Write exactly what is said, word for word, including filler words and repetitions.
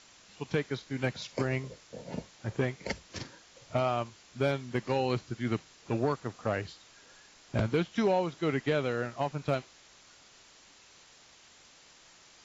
will take us through next spring, I think. Um, then the goal is to do the, the work of Christ. And those two always go together, and oftentimes